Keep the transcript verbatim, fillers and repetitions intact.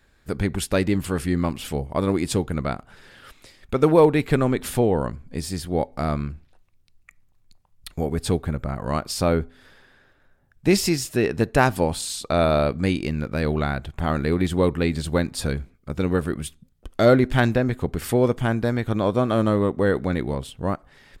that people stayed in for a few months for. I don't know what you're talking about. But the World Economic Forum is, is what um, what we're talking about, right? So this is the, the Davos uh, meeting that they all had, apparently. All these world leaders went to. I don't know whether it was early pandemic or before the pandemic. I don't know where it, when it was, right?